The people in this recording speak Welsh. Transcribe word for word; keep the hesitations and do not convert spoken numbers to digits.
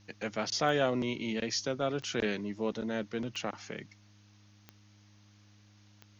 Efallai awn ni i eistedd ar y trên i fod yn erbyn y traffig.